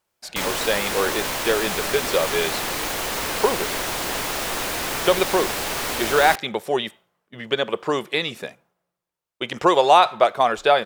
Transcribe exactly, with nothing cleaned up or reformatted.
asking or saying, or if they're in defense of, is prove it. Show me the proof. Because you're acting before you've, you've been able to prove anything. We can prove a lot about Connor Stallion.